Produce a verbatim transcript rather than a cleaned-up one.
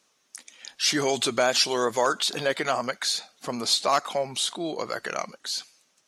She holds a Bachelor of Arts in Economics from the Stockholm School of Economics.